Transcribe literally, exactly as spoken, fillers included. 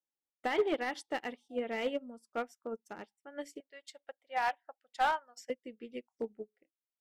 Далі решта архієреїв Московського царства, наслідуючи патріарха, почала носити білі клобуки.